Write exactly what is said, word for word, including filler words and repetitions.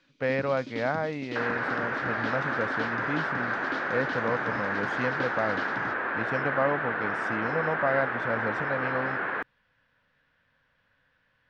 Pero a que hay es una, una situación difícil, esto, lo otro, no, yo siempre pago. Yo siempre pago porque si uno no paga, entonces hacerse enemigo de un